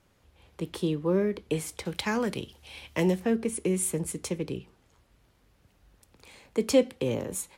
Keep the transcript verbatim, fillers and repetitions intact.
The key word is totality, and the focus is sensitivity. The tip is